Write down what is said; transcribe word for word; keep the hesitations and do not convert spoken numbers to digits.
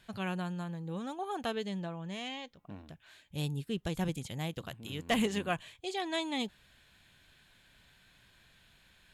だから旦那にどんなご飯食べてんだろうねとか言ったら、うん、えー、肉いっぱい食べてんじゃないとかって言ったりするから、うん、えじゃあ何々